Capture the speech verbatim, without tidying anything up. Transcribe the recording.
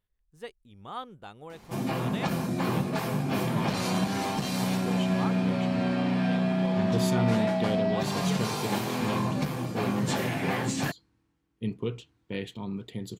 যে ইমান ডাঙৰ এখন বিমানে The satellite data was extracted and connected for input based on the TensorFlow